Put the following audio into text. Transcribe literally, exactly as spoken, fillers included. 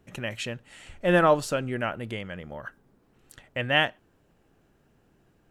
connection, and then all of a sudden you're not in a game anymore. And that